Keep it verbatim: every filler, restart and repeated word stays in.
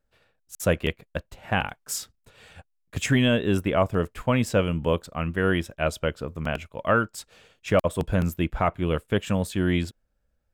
psychic attacks. Katrina is the author of twenty-seven books on various aspects of the magical arts. She also pens the popular fictional series